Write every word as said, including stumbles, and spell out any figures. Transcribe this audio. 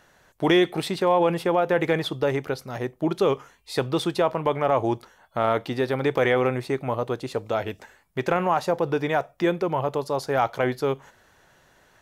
पुढे कृषी सेवा, वनसेवा त्या ठिकाणी सुद्धा हे प्रश्न आहेत. पुढचं शब्दसूची आपण बघणार आहोत की ज्याच्यामध्ये पर्यावरणविषयी एक महत्त्वाचे शब्द आहेत. मित्रांनो, अशा पद्धतीने अत्यंत महत्त्वाचं असं हे अकरावीचं